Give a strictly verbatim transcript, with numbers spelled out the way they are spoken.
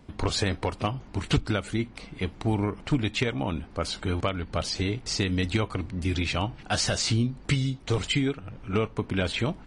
procès important pour toute l'Afrique et pour tout le tiers-monde, parce que par le passé, ces médiocres dirigeants assassinent, pillent, torturent leur population.